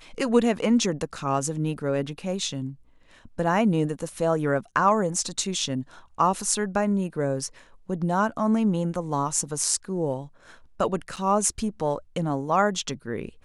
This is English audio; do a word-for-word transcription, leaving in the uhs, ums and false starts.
It would have injured the cause of Negro education. But I knew that the failure of our institution, officered by Negroes, would not only mean the loss of a school, but would cause people, in a large degree,